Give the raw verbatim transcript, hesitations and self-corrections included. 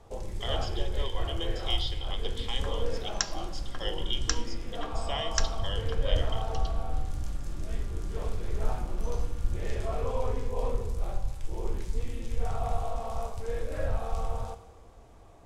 Art Deco ornamentation on the pylons includes carved eagles and incised carved letterman.